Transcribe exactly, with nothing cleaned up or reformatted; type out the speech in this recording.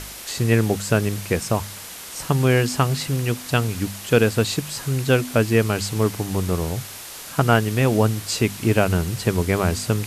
신일 목사님께서 사무엘상 십육 장 육 절에서 십삼 절까지의 말씀을 본문으로 하나님의 원칙이라는 제목의 말씀